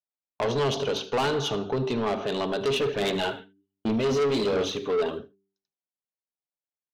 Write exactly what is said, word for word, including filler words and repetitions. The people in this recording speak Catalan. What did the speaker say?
Els nostres plans són continuar fent la mateixa feina i més i millor si podem.